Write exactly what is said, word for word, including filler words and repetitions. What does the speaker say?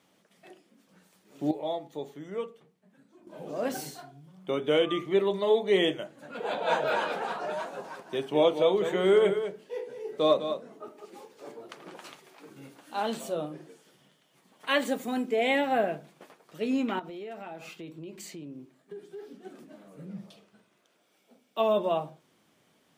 Hoe arm verführt? Was? Da dürfte ich wieder noch gehen. Das war so schön. Da. Also, also von der Primavera steht nichts hin. Aber